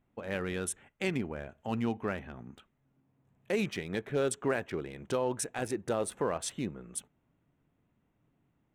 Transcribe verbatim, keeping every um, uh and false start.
areas anywhere on your greyhound. Aging occurs gradually in dogs as it does for us humans.